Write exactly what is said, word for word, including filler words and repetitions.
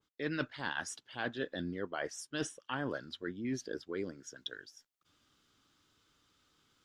In the past, Paget and nearby Smiths Islands were used as whaling centres.